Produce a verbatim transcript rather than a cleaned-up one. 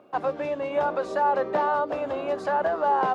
For being the upper side of down, being the inside of I.